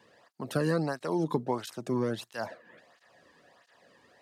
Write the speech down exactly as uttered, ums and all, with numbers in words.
Mutta se on jännä, että ulkopuolista tulee sitä